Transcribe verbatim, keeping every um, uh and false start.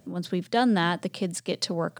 Once we've done that, the kids get to work